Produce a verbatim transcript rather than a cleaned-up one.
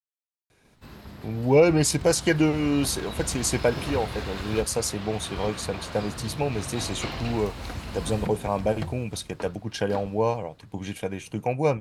Ouais, mais c'est pas ce qu'il y a de. c'est- En fait, c'est c'est pas le pire, en fait. Je veux dire, ça, c'est bon, c'est vrai que c'est un petit investissement, mais tu sais, c'est surtout. Euh, t'as besoin de refaire un balcon parce que t'as beaucoup de chalets en bois. Alors, t'es pas obligé de faire des trucs en bois,